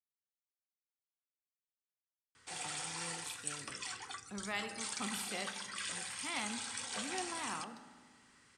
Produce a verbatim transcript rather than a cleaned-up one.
Really scary. A radical concept. At ten, you're allowed